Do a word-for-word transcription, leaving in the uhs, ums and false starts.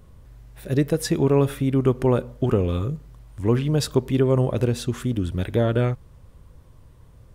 V editaci U R L feedu do pole U R L vložíme skopírovanou adresu feedu z Mergada